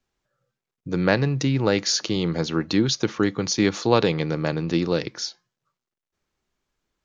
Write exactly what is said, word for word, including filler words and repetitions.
The Menindee Lake scheme has reduced the frequency of flooding in the Menindee Lakes.